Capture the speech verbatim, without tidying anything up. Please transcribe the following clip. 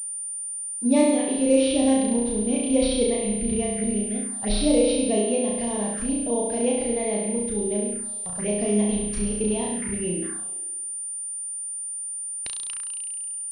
Nyanya igĩrĩ cia rangi mũtune iria cirĩ na ihuti rĩa green, cierĩ cigainie na karati o karĩa karĩ na rangi mũtune o karĩa karĩ na ihuti rĩa green.